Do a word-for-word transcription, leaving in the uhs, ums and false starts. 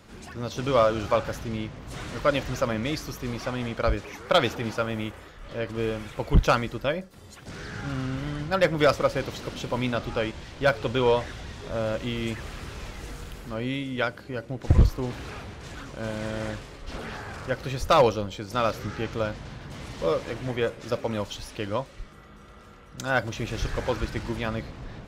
To znaczy była już walka z tymi, dokładnie w tym samym miejscu, z tymi samymi, prawie, prawie z tymi samymi jakby pokurczami tutaj. No ale jak mówię, Asura sobie to wszystko przypomina tutaj, jak to było e, i no i jak, jak mu po prostu e, jak to się stało, że on się znalazł w tym piekle, bo jak mówię, zapomniał wszystkiego. A jak musimy się szybko pozbyć tych gównianych